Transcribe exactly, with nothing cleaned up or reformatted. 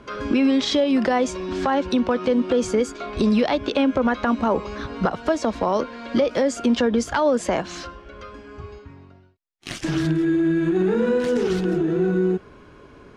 We will share you guys five important places in U I T M Pematang Pauh. But first of all, let us introduce ourselves.